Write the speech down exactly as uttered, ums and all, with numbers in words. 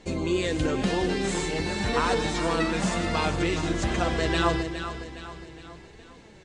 Me in the booth, I just wanted to see my visions coming out.